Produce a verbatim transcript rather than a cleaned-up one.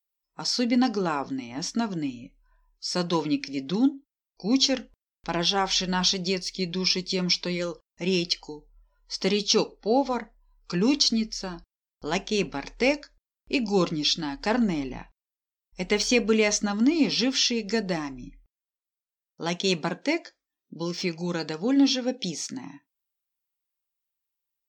особенно главные, основные. Садовник-ведун, кучер, поражавший наши детские души тем, что ел редьку, старичок-повар, ключница, лакей Бартек и горничная Корнеля. Это все были основные, жившие годами. Лакей Бартек был фигура довольно живописная.